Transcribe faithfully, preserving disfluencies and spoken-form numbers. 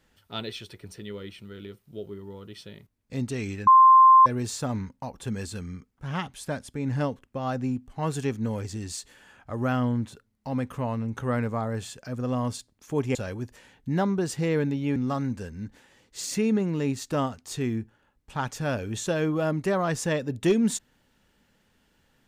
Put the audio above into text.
and it's just a continuation really of what we were already seeing. Indeed, and there is some optimism. Perhaps that's been helped by the positive noises around Omicron and coronavirus over the last forty-eight hours, so with numbers here in the U K and London seemingly start to plateau. So um, dare I say it, the doom